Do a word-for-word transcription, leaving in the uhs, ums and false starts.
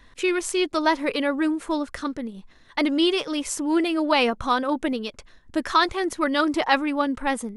She received the letter in a room full of company, and immediately swooning away upon opening it, the contents were known to everyone present.